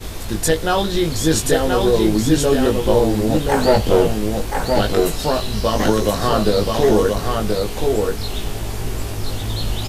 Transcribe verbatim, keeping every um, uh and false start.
The technology exists down the road where you know your bone won't crumple like a front bumper of a Honda Accord.